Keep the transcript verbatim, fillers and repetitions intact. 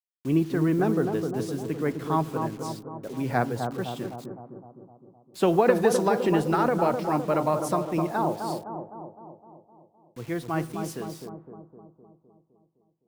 We need to remember this. This is the great confidence that we have as Christians. So what if this election is not about Trump, but about something else? Well, here's my thesis.